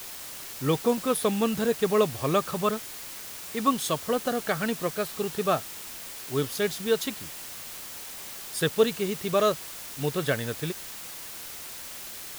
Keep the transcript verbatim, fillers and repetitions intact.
लोकंक संबंधरे केवल भल खबर एवं सफलतार कहानी प्रकाश करुथिबा वेबसाइट्स भी अछि कि? सेपरि केही थिबार मु तो जानि नथिली।